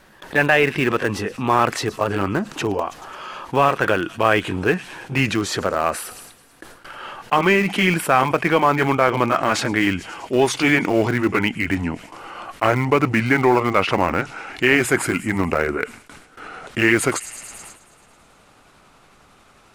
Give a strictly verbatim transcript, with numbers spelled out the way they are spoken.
രണ്ടായിരത്തി ഇരുപത്തഞ്ച് മാർച്ച് പതിനൊന്ന് ചൊവ്വ. വാർത്തകൾ വായിക്കുന്നത് ദിജു ശിവദാസ്. അമേരിക്കയിൽ സാമ്പത്തിക മാന്ദ്യമുണ്ടാകുമെന്ന ആശങ്കയിൽ ഓസ്ട്രേലിയൻ ഓഹരി വിപണി ഇടിഞ്ഞു. അൻപത് ബില്യൺ ഡോളറിന്റെ നഷ്ടമാണ് എ എസ് എക്സിൽ ഇന്നുണ്ടായത്. A S X